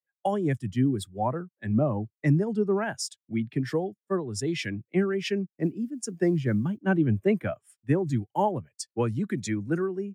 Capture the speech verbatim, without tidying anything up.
All you have to do is water and mow, and they'll do the rest. Weed control, fertilization, aeration, and even some things you might not even think of. They'll do all of it, while you can do literally